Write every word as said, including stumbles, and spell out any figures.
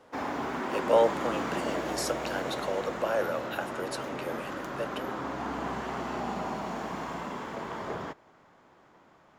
A ballpoint pen is sometimes called a biro after its Hungarian inventor.